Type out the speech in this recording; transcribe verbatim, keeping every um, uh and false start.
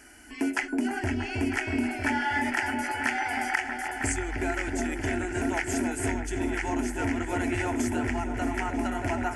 Shu korоче kelini topishdi, so'ngchiligi borishdi, bir-biriga yoqishdi, mattara mattara